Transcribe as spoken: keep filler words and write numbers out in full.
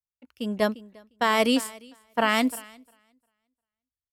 Kingdom, Paris, France.